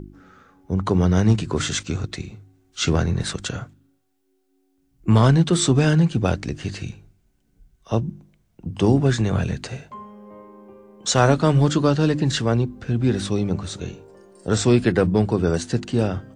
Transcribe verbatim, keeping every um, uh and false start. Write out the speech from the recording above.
उनको मनाने की कोशिश की होती, शिवानी ने सोचा। मां ने तो सुबह आने की बात लिखी थी, अब दो बजने वाले थे। सारा काम हो चुका था, लेकिन शिवानी फिर भी रसोई में घुस गई। रसोई के डब्बों को व्यवस्थित किया